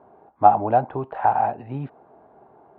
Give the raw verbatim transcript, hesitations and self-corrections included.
معمولا تو تعریف